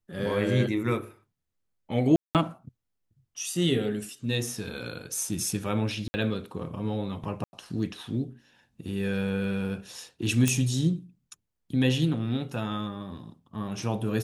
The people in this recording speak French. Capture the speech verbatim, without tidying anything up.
Bon, vas-y, Euh, développe. En gros, hein, tu sais, euh, le fitness, euh, c'est c'est vraiment giga à la mode, quoi. Vraiment, on en parle partout et tout. Et, euh, et je me suis dit, imagine, on monte un, un genre de